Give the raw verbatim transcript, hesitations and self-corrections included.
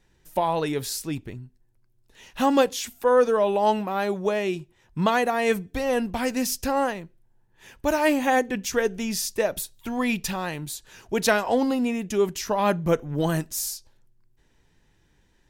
folly of sleeping. How much further along my way might I have been by this time? But I had to tread these steps three times, which I only needed to have trod but once.